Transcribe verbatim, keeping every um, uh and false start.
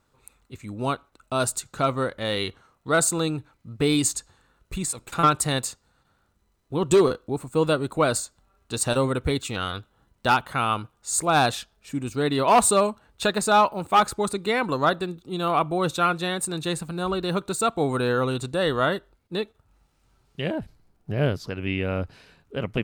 If you want us to cover a wrestling-based piece of content, we'll do it. We'll fulfill that request. Just head over to patreon.com slash Shooters Radio. Also, check us out on Fox Sports The Gambler, right? Then, you know, our boys John Jansen and Jason Finelli, they hooked us up over there earlier today, right, Nick? Yeah. Yeah, it's going to be, uh, it'll be